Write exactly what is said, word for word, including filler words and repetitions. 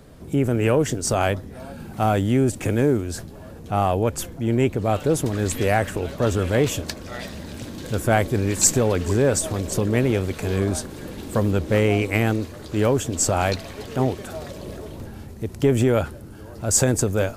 Even the ocean side uh, used canoes. Uh, what's unique about this one is the actual preservation. The fact that it still exists when so many of the canoes from the bay and the ocean side don't. It gives you a, a sense of the